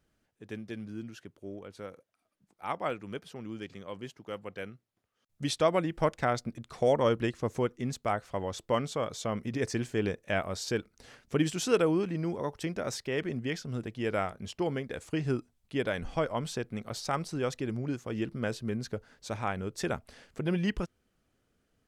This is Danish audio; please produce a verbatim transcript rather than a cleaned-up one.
den, den viden, du skal bruge. Altså, arbejder du med personlig udvikling, og hvis du gør, hvordan? Vi stopper lige podcasten et kort øjeblik for at få et indspark fra vores sponsor, som i det her tilfælde er os selv. Fordi hvis du sidder derude lige nu og kunne tænke dig at skabe en virksomhed, der giver dig en stor mængde af frihed, giver dig en høj omsætning, og samtidig også giver dig mulighed for at hjælpe en masse mennesker, så har jeg noget til dig. For nemlig lige præcis